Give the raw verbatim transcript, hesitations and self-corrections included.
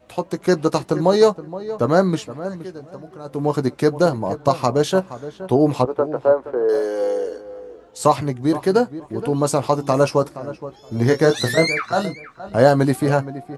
تحط الكبده تحت الميه تمام. مش معنى كده انت ممكن هتقوم واخد الكبده مقطعها يا باشا، تقوم حاططها انت فاهم في صحن كبير كده، وتقوم مثلا حاطط عليها شويه اللي هي كانت تفاهم قلب، هيعمل ايه فيها؟